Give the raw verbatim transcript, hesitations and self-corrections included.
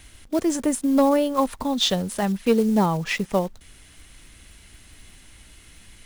"What is this gnawing of conscience I'm feeling now?" she thought.